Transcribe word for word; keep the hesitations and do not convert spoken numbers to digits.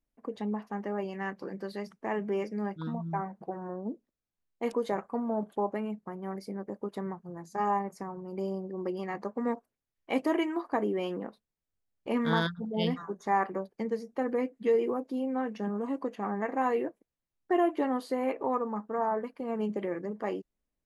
escuchan bastante vallenato, entonces tal vez no es como Mm, tan común escuchar como pop en español, sino que escuchan más una salsa, un merengue, un vallenato, como estos ritmos caribeños. Es más ah, común ok. escucharlos. Entonces tal vez yo digo aquí, no, yo no los escuchaba en la radio, pero yo no sé, o lo más probable es que en el interior del país